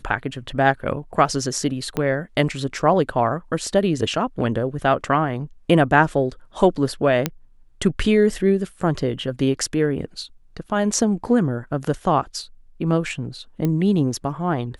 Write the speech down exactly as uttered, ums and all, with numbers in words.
package of tobacco, crosses a city square, enters a trolley car, or studies a shop window without trying, in a baffled, hopeless way, to peer through the frontage of the experience, to find some glimmer of the thoughts, emotions, and meanings behind